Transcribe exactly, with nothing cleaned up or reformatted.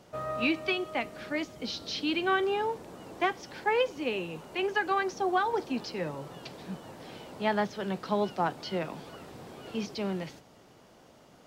You think that Chris is cheating on you? That's crazy. Things are going so well with you two. Yeah, that's what Nicole thought, too. He's doing this